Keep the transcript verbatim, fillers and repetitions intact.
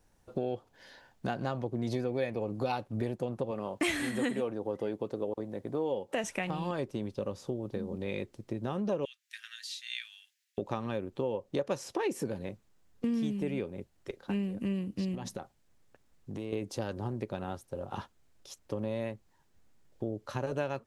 こう、な、南北にじゅうどぐらいのところ、ガーッとベルトのところの民族料理のことを言うことが多いんだけど、確かに。考えてみたらそうだよねって言って、なんだろうって話を考えると、やっぱりスパイスがね、効いてるよねって感じがしました。で、じゃあなんでかなって言ったら、あ、きっとね、こう体が